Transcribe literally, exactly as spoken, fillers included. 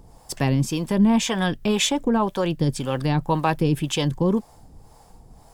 Transparency International, eșecul autorităților de a combate eficient corupția